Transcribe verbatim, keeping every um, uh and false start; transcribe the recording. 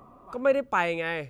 ก็ไม่ได้ไปไง